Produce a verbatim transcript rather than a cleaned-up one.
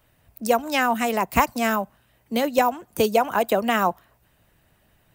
Giống nhau hay là khác nhau? Nếu giống thì giống ở chỗ nào?